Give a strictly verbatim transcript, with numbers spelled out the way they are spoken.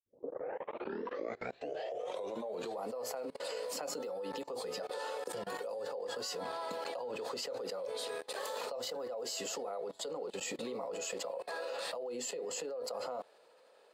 我说那我就玩到三三四点，我一定会回家。嗯，然后我说我说行，然后我就会先回家了。到先回家，我洗漱完，我真的我就去立马我就睡着了。然后我一睡，我睡到早上